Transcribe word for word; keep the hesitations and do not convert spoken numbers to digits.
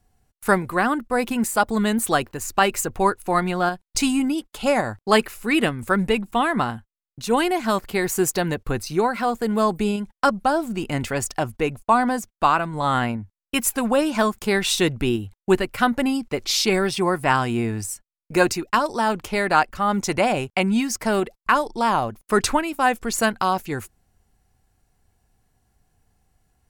From groundbreaking supplements like the Spike Support Formula to unique care like Freedom from Big Pharma, join a healthcare system that puts your health and well-being above the interest of Big Pharma's bottom line. It's the way healthcare should be, with a company that shares your values. Go to out loud care dot com today and use code OUTLOUD for twenty-five percent off your